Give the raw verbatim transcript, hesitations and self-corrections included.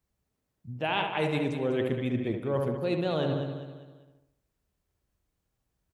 That, I think, is where there could be the big growth. And Clay Millen,